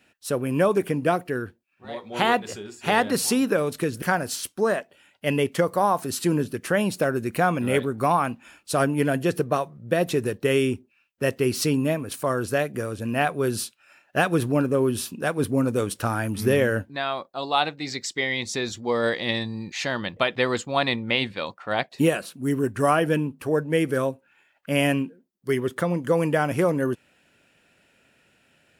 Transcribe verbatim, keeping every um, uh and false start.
So we know the conductor right. more, had, more had yeah. to see those because they kind of split and they took off as soon as the train started to come and right. they were gone. So I'm, you know, just about bet you that they, that they seen them as far as that goes. And that was, that was one of those, that was one of those times mm-hmm. there. Now, a lot of these experiences were in Sherman, but there was one in Mayville, correct? Yes. We were driving toward Mayville and we was coming, going down a hill and there was